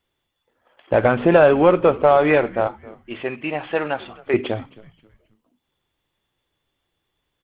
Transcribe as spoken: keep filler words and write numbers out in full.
La cancela del huerto estaba abierta y sentí nacer una sospecha.